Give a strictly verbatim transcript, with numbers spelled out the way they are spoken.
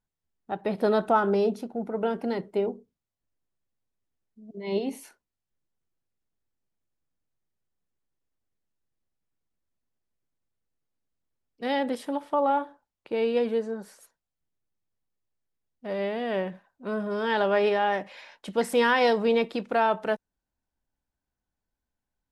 Apertando a tua mente com um problema que não é teu, não é isso? É, deixa ela falar, que aí às vezes é, aham, ela vai, ah, tipo assim, ah, eu vim aqui pra, pra